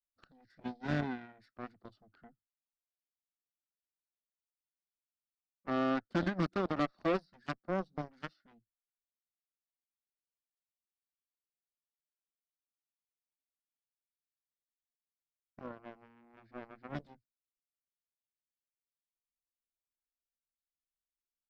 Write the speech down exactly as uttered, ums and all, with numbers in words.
très utilisé et je sais pas, j'y pense plus. Euh, quel est l'auteur de la phrase « Je pense donc je suis » ? Euh, je l'avais jamais dit.